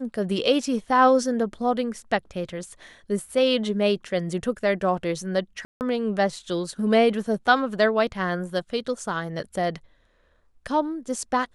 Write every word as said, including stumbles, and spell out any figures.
Of the eighty thousand applauding spectators, the sage matrons who took their daughters, and the charming vestals who made with the thumb of their white hands the fatal sign that said, "Come, dispatch